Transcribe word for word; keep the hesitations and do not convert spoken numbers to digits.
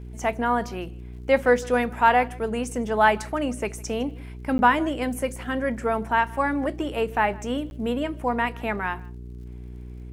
Technology. Their first joint product, released in July twenty sixteen, combined the M six hundred drone platform with the A five D medium format camera.